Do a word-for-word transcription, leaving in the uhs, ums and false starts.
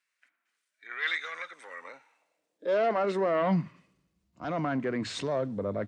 You're really going looking for him, huh? Yeah, might as well. I don't mind getting slugged, but I'd like